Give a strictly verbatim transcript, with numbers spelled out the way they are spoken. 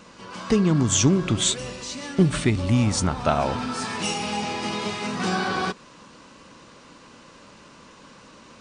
Tenhamos juntos um Feliz Natal.